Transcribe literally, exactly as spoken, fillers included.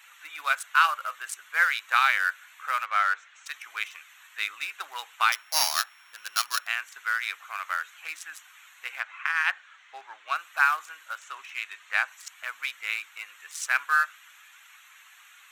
the U S out of this very dire coronavirus situation. They lead the world by far in the number and severity of coronavirus cases. They have had over one thousand associated deaths every day in December.